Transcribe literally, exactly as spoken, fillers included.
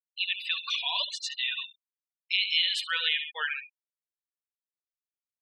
even feel called to do, it is really important.